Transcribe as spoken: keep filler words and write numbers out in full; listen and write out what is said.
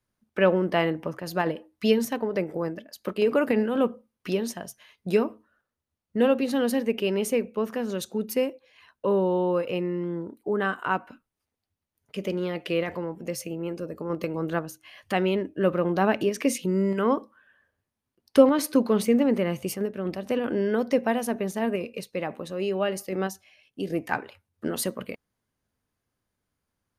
pregunta en el podcast, vale, piensa cómo te encuentras, porque yo creo que no lo piensas. Yo no lo pienso a no ser de que en ese podcast lo escuche o en una app que tenía que era como de seguimiento de cómo te encontrabas. También lo preguntaba y es que si no tomas tú conscientemente la decisión de preguntártelo, no te paras a pensar de, espera, pues hoy igual estoy más irritable, no sé por qué.